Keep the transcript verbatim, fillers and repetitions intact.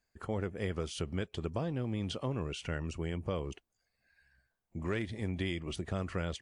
The Court of Ava submit to the by no means onerous terms we imposed. Great, indeed, was the contrast